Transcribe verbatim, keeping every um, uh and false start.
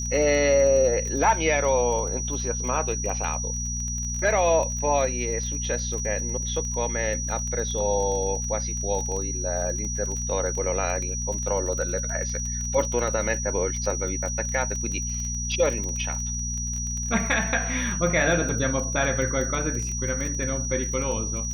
E là mi ero entusiasmato e gasato, però poi è successo che non so come ha preso quasi fuoco il, l'interruttore, quello là, il controllo delle prese. Fortunatamente avevo il salvavita attaccato e quindi ci ho rinunciato. Ok, allora dobbiamo optare per qualcosa di sicuramente non pericoloso.